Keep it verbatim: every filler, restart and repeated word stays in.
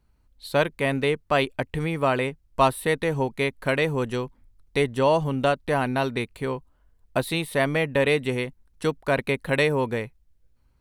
Sir ਕਹਿੰਦੇ ਭਾਈ ਅੱਠਵੀਂ ਵਾਲੇ ਪਾਸੇ ਤੇ ਹੋ ਕੇ ਖੜ੍ਹੇ ਹੋਜੋ ਤੇ ਜੌ ਹੁੰਦਾ ਧਿਆਨ ਨਾਲ ਦੇਖਿਓ, ਅਸੀਂ ਸਹਿਮੇ ਡਰੇ ਜਿਹੇ ਚੁੱਪ ਕਰਕੇ ਖੜ੍ਹੇ ਹੋ ਗਏ.